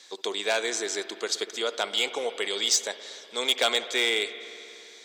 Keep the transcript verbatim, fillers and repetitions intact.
autoridades desde tu perspectiva también como periodista, no únicamente